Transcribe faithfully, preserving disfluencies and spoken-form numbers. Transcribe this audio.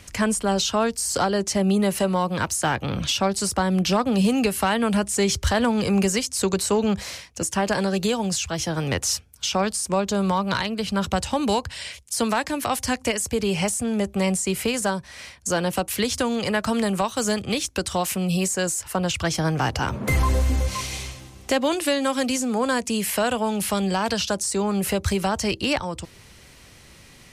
Kanzler Scholz alle Termine für morgen absagen. Scholz ist beim Joggen hingefallen und hat sich Prellungen im Gesicht zugezogen. Das teilte eine Regierungssprecherin mit. Scholz wollte morgen eigentlich nach Bad Homburg zum Wahlkampfauftakt der S P D Hessen mit Nancy Faeser. Seine Verpflichtungen in der kommenden Woche sind nicht betroffen, hieß es von der Sprecherin weiter. Der Bund will noch in diesem Monat die Förderung von Ladestationen für private E-Autos